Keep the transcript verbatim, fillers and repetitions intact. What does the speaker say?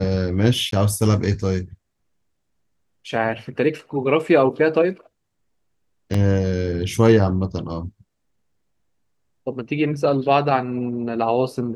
آه ماشي، عاوز تلعب ايه طيب؟ مش عارف انت ليك في الجغرافيا او كده طيب. آه شوية عامة اه. طب ما تيجي نسأل بعض عن العواصم